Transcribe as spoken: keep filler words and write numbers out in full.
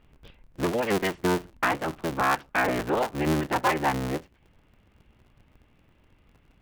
sowohl im Business als auch privat. Also, wenn du mit dabei sein willst,